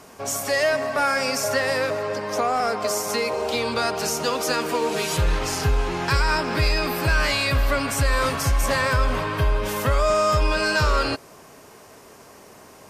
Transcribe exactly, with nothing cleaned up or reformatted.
Step by step, the clock is ticking, but there's no time for regrets. I've been flying from town to town,